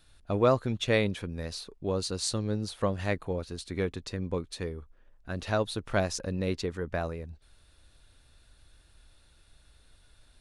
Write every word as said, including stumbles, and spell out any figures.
A welcome change from this was a summons from headquarters to go to Timbuktu and help suppress a native rebellion.